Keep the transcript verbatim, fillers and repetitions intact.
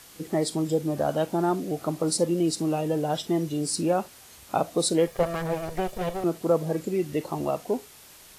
लिखना है इस्मुल जद में दादा का नाम, वो कंपलसरी नहीं, इस्मुल आइला लास्ट नेम, जिनसिया आपको सिलेक्ट करना है। मैं पूरा भर के भी दिखाऊंगा आपको।